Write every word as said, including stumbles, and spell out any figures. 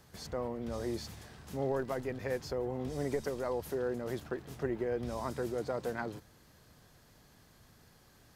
Stone, you know, he's more worried about getting hit, so when, when he gets over that little fear, you know, he's pretty, pretty good. You know, Hunter goes out there and has